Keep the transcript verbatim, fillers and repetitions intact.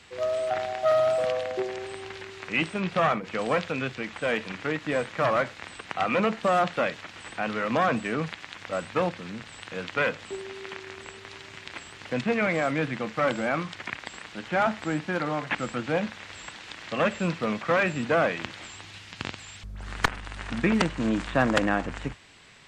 Eastern Time at your Western District station, three C S Colac, a minute past eight, and we remind you that Bilton is best. Continuing our musical program, the Shaftesbury Theatre Orchestra presents selections from Crazy Days. Be listening each Sunday night at six.